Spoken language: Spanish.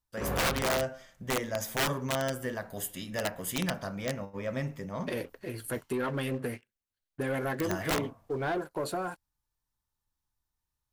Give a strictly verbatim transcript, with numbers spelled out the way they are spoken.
la historia, de las formas, de la, costi- de la cocina también, obviamente, ¿no? Eh, efectivamente. De verdad que, claro. que una de las cosas